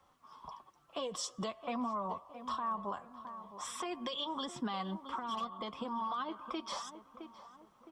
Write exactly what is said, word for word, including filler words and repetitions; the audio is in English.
It's the Emerald Tablet, said the Englishman, proud that he might teach